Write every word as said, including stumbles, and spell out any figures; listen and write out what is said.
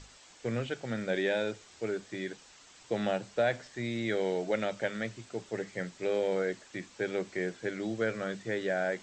¿Tú nos recomendarías, por decir, tomar taxi o, bueno, acá en México, por ejemplo, existe lo que es el Uber, no sé si allá